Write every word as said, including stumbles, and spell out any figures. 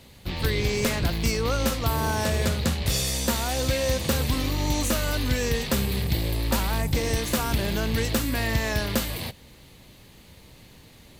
Free and I feel alive. I live by rules unwritten. I guess I'm an unwritten man.